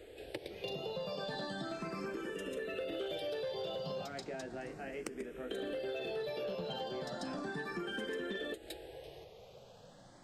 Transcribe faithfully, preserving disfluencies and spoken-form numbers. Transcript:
Alright guys, I, I hate to be the person.